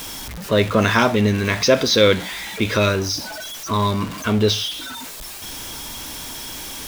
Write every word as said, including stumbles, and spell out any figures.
like going to happen in the next episode, because um, I'm just